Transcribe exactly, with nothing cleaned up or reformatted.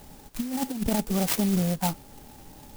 La temperatura scendeva.